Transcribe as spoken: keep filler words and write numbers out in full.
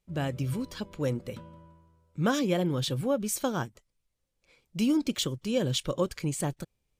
באדיבות הפואנטה. מה היה לנו השבוע בספרד? דיון תקשורתי על השפעות כניסת